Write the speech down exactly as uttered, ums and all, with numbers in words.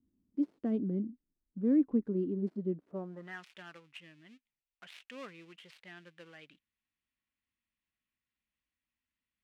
This statement very quickly elicited from the now startled German a story which astounded the lady.